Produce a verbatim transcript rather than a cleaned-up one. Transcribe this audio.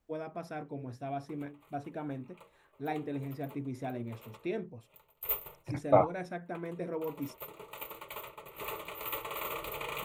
pueda pasar como está básicamente la inteligencia artificial en estos tiempos. Si se logra exactamente robotizar